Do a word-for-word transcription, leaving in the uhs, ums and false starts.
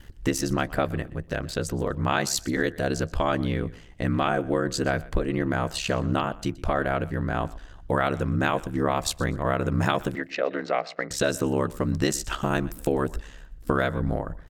This is my covenant with them, says the Lord. My spirit that is upon you, and my words that I've put in your mouth shall not depart out of your mouth, or out of the mouth of your offspring, or out of the mouth of your children's offspring, says the Lord, from this time forth forevermore.